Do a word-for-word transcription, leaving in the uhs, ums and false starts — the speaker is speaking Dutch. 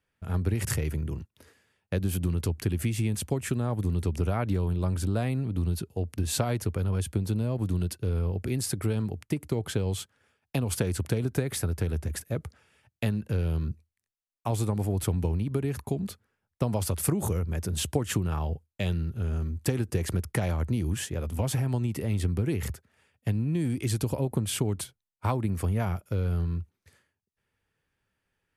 aan berichtgeving doen. He, dus we doen het op televisie in het Sportjournaal. We doen het op de radio in Langs de Lijn. We doen het op de site op N O S punt N L. We doen het uh, op Instagram, op TikTok zelfs. En nog steeds op Teletext en de Teletext-app. En um, als er dan bijvoorbeeld zo'n Boni-bericht komt, dan was dat vroeger met een Sportjournaal en um, Teletext met keihard nieuws. Ja, dat was helemaal niet eens een bericht. En nu is het toch ook een soort houding van ja, um,